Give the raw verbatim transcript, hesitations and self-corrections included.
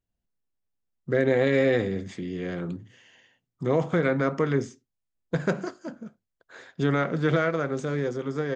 Venecia. No, era Nápoles. Yo, la- yo la verdad no sabía, solo sabía